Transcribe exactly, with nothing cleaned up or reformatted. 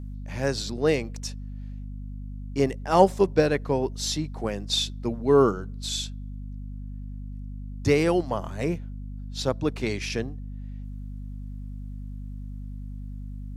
has linked in alphabetical sequence the words Deomai, supplication,